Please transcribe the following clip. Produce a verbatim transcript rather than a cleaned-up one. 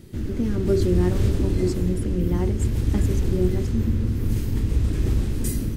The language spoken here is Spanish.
Ambos llegaron a conclusiones similares, a sus tierras.